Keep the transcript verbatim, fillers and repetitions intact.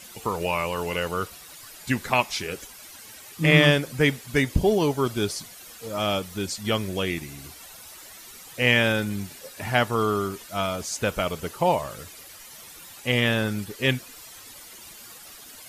for a while or whatever, do cop shit, mm-hmm. and they they pull over this uh, this young lady and have her uh, step out of the car, and and